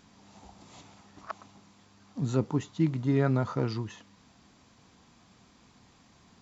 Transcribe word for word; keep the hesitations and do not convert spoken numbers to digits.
запусти где я нахожусь